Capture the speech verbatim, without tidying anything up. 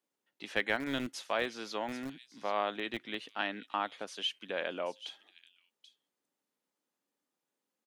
Die vergangenen zwei Saison war lediglich ein A-Klasse-Spieler erlaubt.